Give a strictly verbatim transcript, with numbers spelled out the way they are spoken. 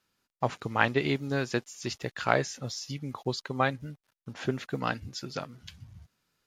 Auf Gemeindeebene setzt sich der Kreis aus sieben Großgemeinden und fünf Gemeinden zusammen.